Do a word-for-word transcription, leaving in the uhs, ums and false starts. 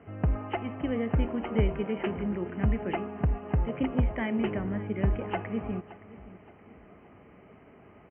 इसकी वजह से कुछ देर के लिए शूटिंग रोकना भी पड़ी, लेकिन इस टाइम में ड्रामा सीरियल के आखिरी सीन